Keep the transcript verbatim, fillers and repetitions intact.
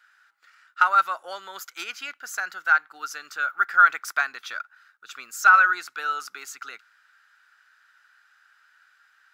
However, almost eighty-eight percent of that goes into recurrent expenditure, which means salaries, bills, basically.